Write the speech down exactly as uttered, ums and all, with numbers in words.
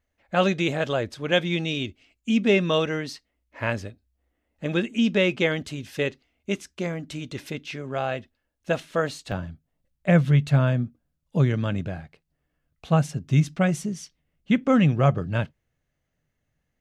L E D headlights, whatever you need, eBay Motors has it. And with eBay Guaranteed Fit, it's guaranteed to fit your ride the first time, every time, or your money back. Plus, at these prices, you're burning rubber, not